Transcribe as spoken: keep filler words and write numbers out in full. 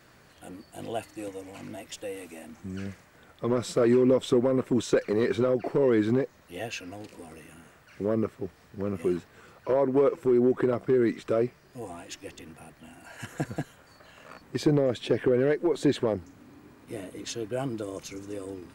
and, and left the other one next day again. Yeah. I must say, your loft's a wonderful setting here. It's an old quarry, isn't it? Yes, an old quarry, yeah. Wonderful, wonderful. Yeah. Hard work for you walking up here each day. Oh, it's getting bad now. It's a nice checker, Eric. What's this one? Yeah, it's a granddaughter of the old